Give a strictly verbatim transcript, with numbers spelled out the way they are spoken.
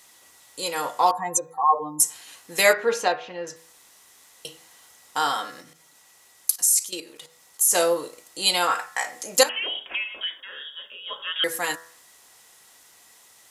you know, all kinds of problems, their perception is um, skewed. So, you know, don't your friend